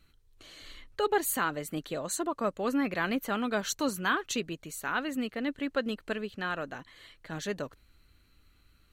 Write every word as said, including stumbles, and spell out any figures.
Dobar saveznik je osoba koja poznaje granice onoga što znači biti saveznik, a ne pripadnik prvih naroda, kaže doktor.